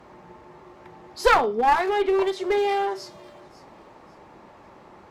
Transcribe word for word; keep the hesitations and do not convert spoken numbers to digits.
So, why am I doing this, you may ask?